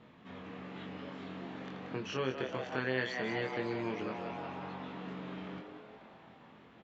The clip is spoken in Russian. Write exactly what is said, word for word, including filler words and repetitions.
джой ты повторяешься мне это не нужно